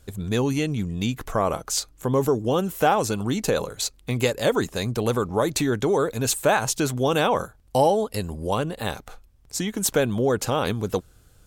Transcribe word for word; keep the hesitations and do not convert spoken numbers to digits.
million unique products from over one thousand retailers and get everything delivered right to your door in as fast as one hour, all in one app. So you can spend more time with the